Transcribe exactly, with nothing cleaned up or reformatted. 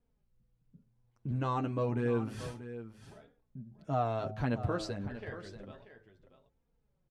non-emotive, non-emotive uh, kind of person. Kind of person.